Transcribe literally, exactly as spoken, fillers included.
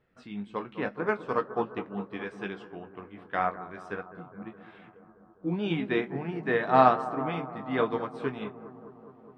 Simsol che attraverso raccolte punti tessere scontro, gift card, tessere a timbri, unite, unite a strumenti di automazione